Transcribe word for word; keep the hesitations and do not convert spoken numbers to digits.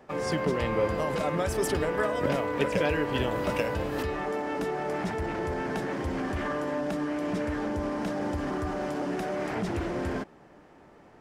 Super Rainbow. Oh, am I supposed to remember all of it? No, it's okay. Better if you don't. Okay.